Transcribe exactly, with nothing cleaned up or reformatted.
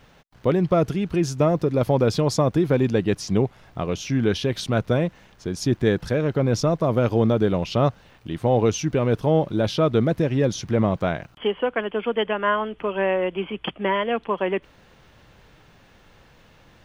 Pauline Patry, présidente de la Fondation Santé Vallée de la Gatineau, a reçu le chèque ce matin. Celle-ci était très reconnaissante envers Rona Deslongchamps. Les fonds reçus permettront l'achat de matériel supplémentaire. C'est sûr qu'on a toujours des demandes pour euh, des équipements, là, pour euh, le